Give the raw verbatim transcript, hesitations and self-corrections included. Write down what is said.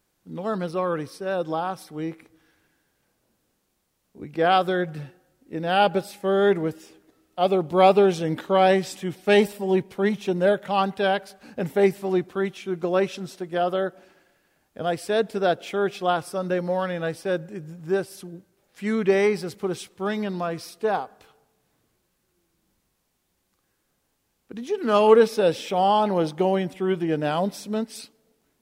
Norm has already said last week, we gathered in Abbotsford with other brothers in Christ who faithfully preach in their context and faithfully preach through Galatians together. And I said to that church last Sunday morning, I said, this few days has put a spring in my step. But did you notice as Sean was going through the announcements